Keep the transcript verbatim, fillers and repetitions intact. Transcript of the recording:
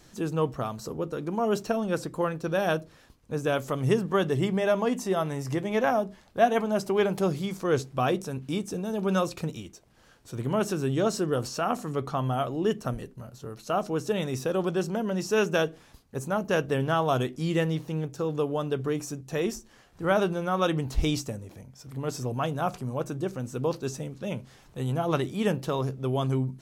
there's no problem. So what the Gemara is telling us, according to that, is that from his bread that he made a moitzi on and he's giving it out, that everyone has to wait until he first bites and eats, and then everyone else can eat. So the Gemara says that Yosef Rav Safra v'kamar litam itmar. So Rav Safra was sitting and he said over this member, and he says that it's not that they're not allowed to eat anything until the one that breaks it tastes. Rather, they're not allowed to even taste anything. So the Gemara says, "Almay nafkim." What's the difference? They're both the same thing. That you're not allowed to eat until the one who